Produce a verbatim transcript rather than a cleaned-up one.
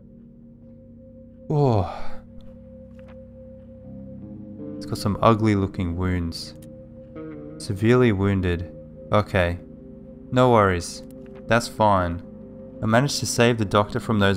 Oh. It's got some ugly looking wounds. Severely wounded. Okay. No worries. That's fine. I managed to save the doctor from those